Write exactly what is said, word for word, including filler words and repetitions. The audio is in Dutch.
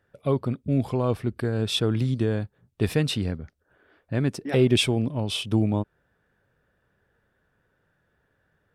ook een ongelooflijk uh, solide defensie hebben. Hè, met ja. Ederson als doelman.